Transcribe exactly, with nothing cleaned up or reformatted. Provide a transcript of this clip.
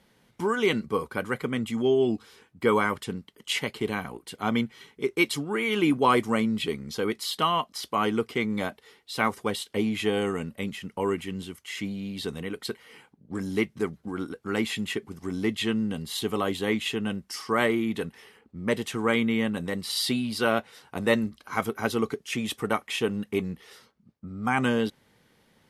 Brilliant book. I'd recommend you all go out and check it out. I mean, it, it's really wide-ranging. So it starts by looking at Southwest Asia and ancient origins of cheese, and then it looks at relig- the re- relationship with religion and civilization and trade and Mediterranean, and then Caesar, and then have, has a look at cheese production in manners.